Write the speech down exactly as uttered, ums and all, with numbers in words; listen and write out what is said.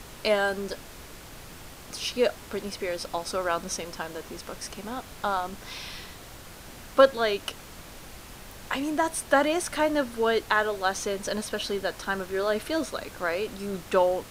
and she got Britney Spears also around the same time that these books came out. Um, but like, I mean, that's that is kind of what adolescence, and especially that time of your life, feels like, right? You don't